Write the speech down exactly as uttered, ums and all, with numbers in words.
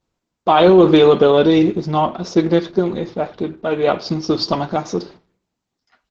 Bioavailability is not as significantly affected by the absence of stomach acid.